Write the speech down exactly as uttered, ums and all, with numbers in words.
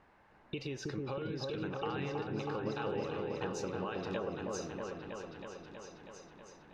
It is composed of an iron-nickel alloy and some light elements.